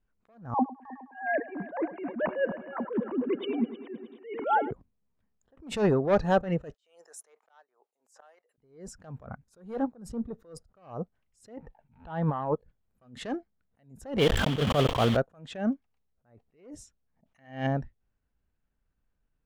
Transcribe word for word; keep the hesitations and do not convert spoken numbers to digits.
For now, let me show you what happens if I change the state value inside this component. So here I'm going to simply first call set timeout function, and inside it I'm going to call a callback function like this, and